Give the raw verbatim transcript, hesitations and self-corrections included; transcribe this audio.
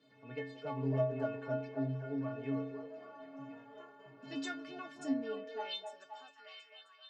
and we get to travel all up and down the country, all, all around Europe. The job can often mean playing to the public.